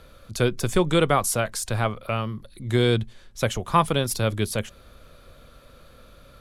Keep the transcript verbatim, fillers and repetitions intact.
To to feel good about sex, to have um, good sexual confidence, to have good sexual